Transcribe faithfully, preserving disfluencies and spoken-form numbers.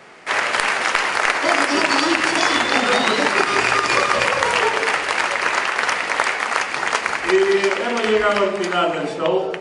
Y hemos llegado al final del show.